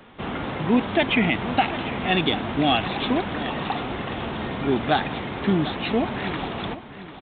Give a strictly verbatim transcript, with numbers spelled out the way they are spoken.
Good, touch your hand, back, and again. One stroke, go back, two stroke,